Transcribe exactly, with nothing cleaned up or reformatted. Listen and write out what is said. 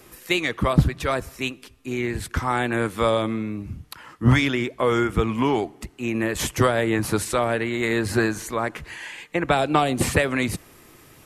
thing across which I think is kind of um, really overlooked in Australian society is, is like in about nineteen seventy